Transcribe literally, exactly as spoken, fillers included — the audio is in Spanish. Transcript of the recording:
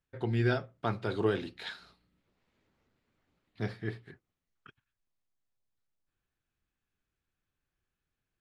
Comida pantagruélica.